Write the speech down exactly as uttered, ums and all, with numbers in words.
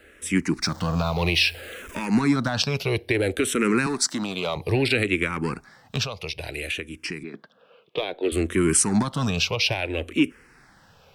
YouTube csatornámon is. A mai adás létrejöttében köszönöm Lehoczky Miriam, Rózsahegyi Gábor és Lantos Dániel segítségét. Találkozunk jövő szombaton és vasárnap itt.